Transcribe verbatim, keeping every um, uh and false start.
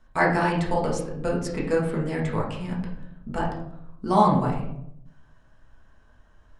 Our guide told us that boats could go from there to our camp, but long way.